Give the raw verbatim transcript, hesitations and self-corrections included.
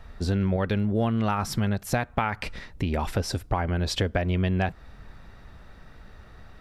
In more than one last-minute setback, the office of Prime Minister Benjamin Netanyahu